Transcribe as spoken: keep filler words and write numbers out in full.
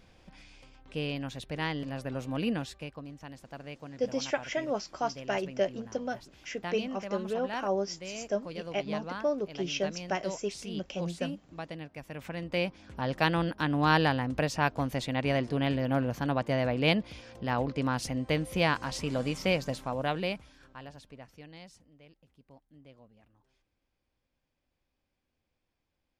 que nos espera en las de Los Molinos, que comienzan esta tarde con el pregón a partir de las veintiuna horas. También te vamos a hablar de Collado Villalba. El ayuntamiento sí o sí va a tener que hacer frente al canon anual a la empresa concesionaria del túnel Leonor Lozano Batea de Bailén. La última sentencia así lo dice, es desfavorable a las aspiraciones del equipo de gobierno.